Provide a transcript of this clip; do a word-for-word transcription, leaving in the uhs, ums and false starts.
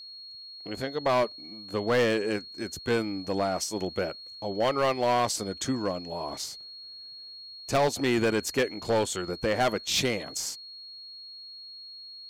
we think about the way it, it's been the last little bit, a one-run loss and a two-run loss tells me that it's getting closer, that they have a chance.